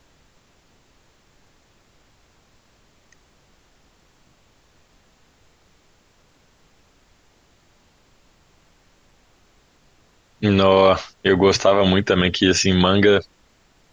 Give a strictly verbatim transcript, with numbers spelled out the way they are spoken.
No, eu gostava muito também que assim, manga.